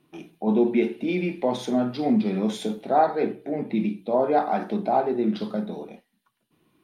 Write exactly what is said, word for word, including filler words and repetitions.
od obiettivi possono aggiungere o sottrarre punti vittoria al totale del giocatore.